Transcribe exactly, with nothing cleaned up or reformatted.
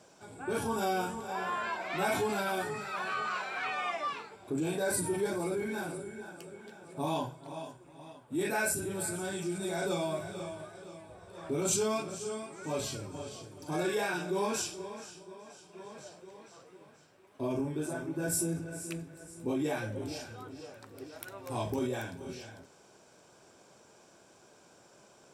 بخونم نخونم کجا این دستتو بیار بالا ببینم. آه یه دست دیگه مثل من اینجوری نگه دار. درست شد؟ باشه. حالا یه انگشت آروم بزن رو دست با یه انگشت. ها با یه انگشت